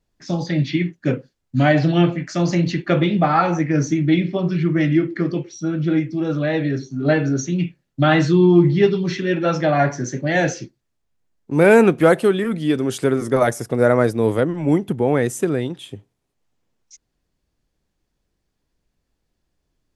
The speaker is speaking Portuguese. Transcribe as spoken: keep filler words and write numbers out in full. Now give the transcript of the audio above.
ficção científica, mas uma ficção científica bem básica, assim, bem infanto-juvenil, porque eu tô precisando de leituras leves, leves assim, mas o Guia do Mochileiro das Galáxias, você conhece? Mano, pior que eu li o Guia do Mochileiro das Galáxias quando eu era mais novo. É muito bom, é excelente.